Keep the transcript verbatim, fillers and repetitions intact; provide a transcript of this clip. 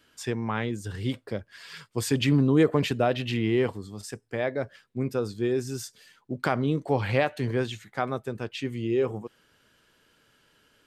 ser mais rica, você diminui a quantidade de erros, você pega muitas vezes o caminho correto em vez de ficar na tentativa e erro.